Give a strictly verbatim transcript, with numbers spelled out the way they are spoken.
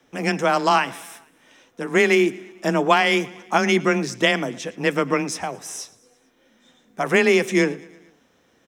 into our life that really, in a way, only brings damage. It never brings health. But really, if you